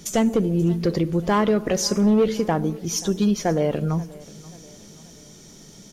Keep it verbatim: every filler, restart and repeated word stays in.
assistente di diritto tributario presso l'Università degli Studi di Salerno.